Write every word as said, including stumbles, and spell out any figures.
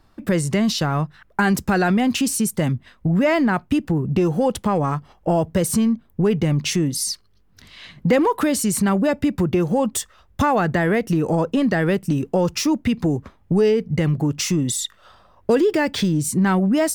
presidential and parliamentary system where na people dey hold power or person wey dem choose. Democracies na where people dey hold power directly or indirectly or through people wey dem go choose. Oligarchies na where